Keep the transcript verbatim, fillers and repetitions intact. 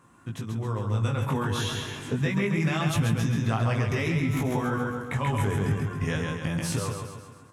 to the world. And then, of course, they made the announcement like a day before COVID hit. And so